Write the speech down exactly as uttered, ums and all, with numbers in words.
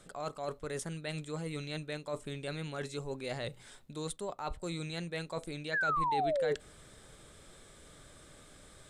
और corporation bank जो है यूनियन बैंक ऑफ इंडिया में मर्ज हो गया है। दोस्तों आपको यूनियन बैंक ऑफ इंडिया का भी डेबिट कार्ड